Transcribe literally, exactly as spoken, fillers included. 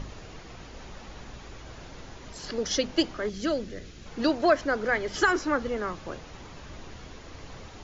Слушай ты, козел, блядь. Любовь на грани. Сам смотри нахуй.